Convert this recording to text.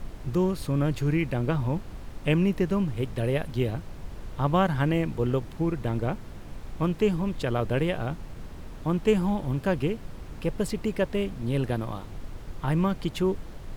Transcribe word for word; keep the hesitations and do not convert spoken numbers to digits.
ᱫᱚ ᱥᱚᱱᱟᱡᱷᱩᱨᱤ ᱰᱟᱸᱜᱟ ᱦᱚᱸ ᱮᱢᱱᱤ ᱛᱮᱫᱚᱢ ᱦᱮᱡ ᱫᱟᱲᱮᱭᱟᱜ ᱜᱮᱭᱟ᱾ ᱟᱵᱟᱨ ᱦᱟᱱᱮ ᱵᱚᱞᱞᱚᱵᱷᱯᱩᱨ ᱰᱟᱸᱜᱟ ᱚᱱᱛᱮ ᱦᱚᱸᱢ ᱪᱟᱞᱟᱣ ᱫᱟᱲᱮᱭᱟᱜᱼᱟ᱾ ᱚᱱᱛᱮ ᱦᱚᱸ ᱚᱱᱠᱟᱜᱮ ᱠᱮᱯᱟᱥᱤᱴᱤ ᱠᱟᱛᱮ ᱧᱮᱞ ᱜᱟᱱᱚᱜᱼᱟ ᱟᱭᱢᱟ ᱠᱤᱪᱷᱩ᱾